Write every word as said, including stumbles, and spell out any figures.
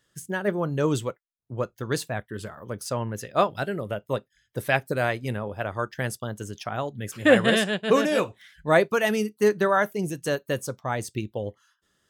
because not everyone knows what, what the risk factors are. Like someone might say, oh, I didn't know that. Like the fact that I, you know, had a heart transplant as a child makes me high risk. Who knew? Right. But I mean, there, there are things that, that, that surprise people.